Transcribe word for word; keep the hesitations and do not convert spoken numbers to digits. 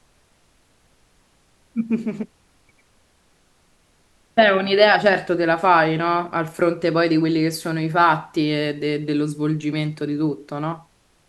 Beh, un'idea certo te la fai, no? Al fronte poi di quelli che sono i fatti e de- dello svolgimento di tutto, no?